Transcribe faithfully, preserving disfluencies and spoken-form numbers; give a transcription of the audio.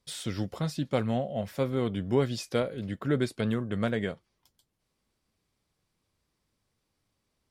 se joue principalement en faveur du Boavista et du club espagnol de Malaga.